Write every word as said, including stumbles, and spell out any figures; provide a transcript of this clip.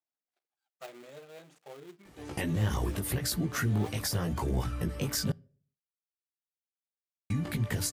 And now with the flexible Trimble X nine core and X nine, you can customize